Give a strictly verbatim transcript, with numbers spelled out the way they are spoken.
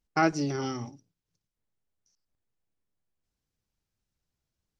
हाँ जी हाँ।